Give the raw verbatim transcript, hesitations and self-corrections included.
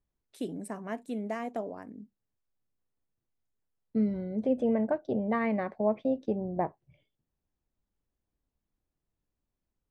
ขิงสามารถกินได้ต่อวันอืมจริงๆมันก็กินได้นะเพราะว่าพี่กินแบบ